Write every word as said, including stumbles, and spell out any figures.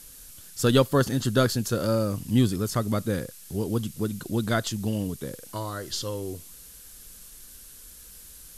So your first introduction to uh, music, let's talk about that. What what you, what what got you going with that? All right, so